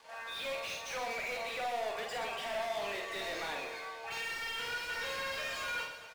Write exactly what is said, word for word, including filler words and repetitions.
یک جمعه بیا بدم کران دل من.